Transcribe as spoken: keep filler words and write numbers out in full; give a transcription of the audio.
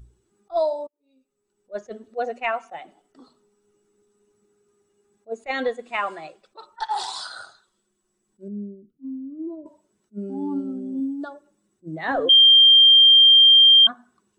Oh. What's a, what's a cow say? What sound does a cow make? Mm. No. No. No. Huh?